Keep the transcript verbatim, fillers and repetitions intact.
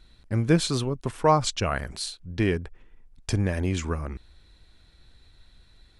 And this is what the Frost Giants did to Nanny's Run.